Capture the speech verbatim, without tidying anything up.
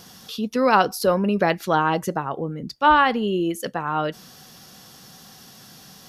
He threw out so many red flags about women's bodies, about